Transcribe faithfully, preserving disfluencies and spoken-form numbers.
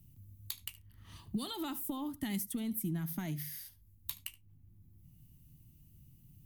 one over four times twenty na five.